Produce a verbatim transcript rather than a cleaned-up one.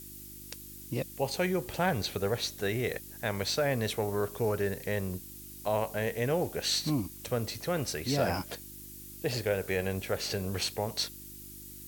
Yep. What are your plans for the rest of the year? And we're saying this while we're recording in uh, in August mm. twenty twenty. Yeah. So this is going to be an interesting response.